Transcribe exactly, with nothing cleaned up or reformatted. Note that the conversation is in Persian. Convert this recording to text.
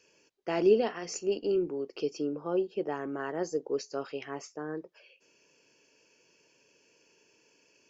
دلیل اصلی این بود که تیم‌هایی که در معرض گستاخی هستند